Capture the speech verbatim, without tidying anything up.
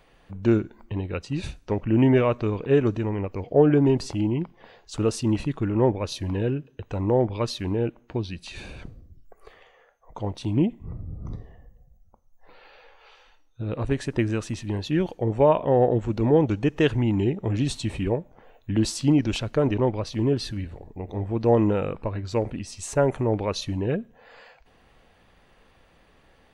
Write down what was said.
deux est négatif. Donc le numérateur et le dénominateur ont le même signe. Cela signifie que le nombre rationnel est un nombre rationnel positif. On continue. Euh, avec cet exercice, bien sûr, on, va, on, on vous demande de déterminer, en justifiant, le signe de chacun des nombres rationnels suivants. Donc on vous donne, euh, par exemple, ici cinq nombres rationnels.